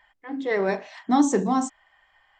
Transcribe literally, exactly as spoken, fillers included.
OK, ouais. Non, c'est bon à